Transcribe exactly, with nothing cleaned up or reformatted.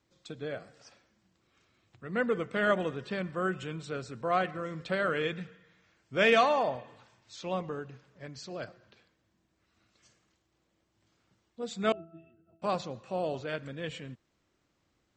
to death. Remember the parable of the ten virgins. As the bridegroom tarried, they all slumbered and slept. Let's note the Apostle Paul's admonition